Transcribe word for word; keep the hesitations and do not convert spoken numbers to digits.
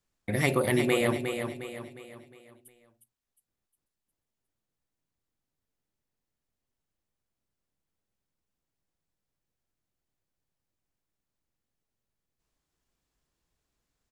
Bạn có hay coi anime không?